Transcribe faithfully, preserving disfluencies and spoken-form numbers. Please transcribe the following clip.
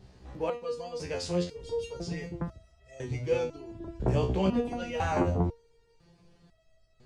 Agora com as novas ligações que nós vamos fazer, é, ligando Eutônia Vila Yara,